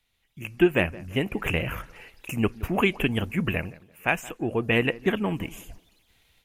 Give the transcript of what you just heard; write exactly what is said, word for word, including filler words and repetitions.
Il devint bientôt clair qu'il ne pourrait tenir Dublin face aux rebelles irlandais.